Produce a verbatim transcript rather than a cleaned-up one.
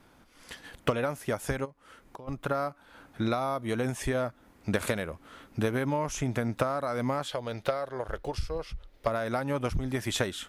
Tolerancia cero contra la violencia de género. Debemos intentar además aumentar los recursos para el año dos mil dieciséis.